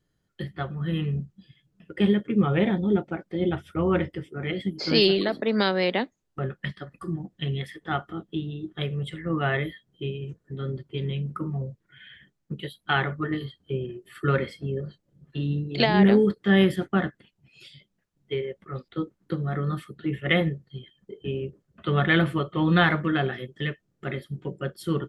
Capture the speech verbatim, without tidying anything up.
Estamos en, creo que es la primavera, ¿no? La parte de las flores que florecen y toda esa Sí, la cosa. primavera. Bueno, estamos como en esa etapa y hay muchos lugares eh, donde tienen como muchos árboles eh, florecidos y a mí me Claro. gusta esa parte de de pronto tomar una foto diferente. eh, Tomarle la foto a un árbol a la gente le parece un poco absurdo,